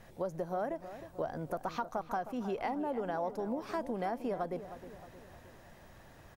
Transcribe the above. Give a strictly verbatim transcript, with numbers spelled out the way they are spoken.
وازدهار، وأن تتحقق فيه آمالنا وطموحاتنا في غد.